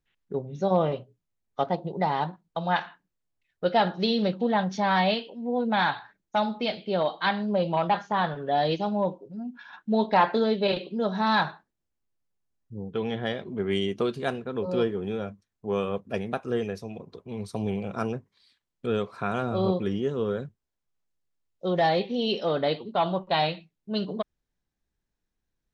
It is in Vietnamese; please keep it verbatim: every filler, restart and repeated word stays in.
Đúng rồi, có thạch nhũ đá ông ạ. Với cả đi mấy khu làng chài ấy cũng vui mà, xong tiện kiểu ăn mấy món đặc sản ở đấy, xong rồi cũng mua cá tươi về cũng được ha. Ừ, tôi nghe hay á, bởi vì tôi thích ăn các đồ tươi, Ừ. kiểu như là vừa đánh bắt lên này xong bọn tôi, ừ, xong mình ăn ấy, rồi khá là hợp Ừ. lý rồi ấy. Ừ đấy thì ở đấy cũng có một cái, mình cũng